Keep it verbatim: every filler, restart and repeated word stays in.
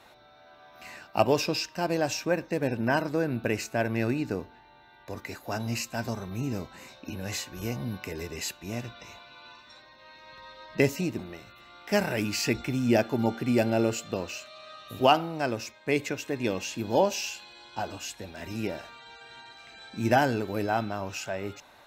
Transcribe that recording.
A vos os cabe la suerte, Bernardo, en prestarme oído, porque Juan está dormido y no es bien que le despierte. Decidme, ¿qué rey se cría como crían a los dos? Juan a los pechos de Dios y vos a los de María. Hidalgo el ama os ha hecho.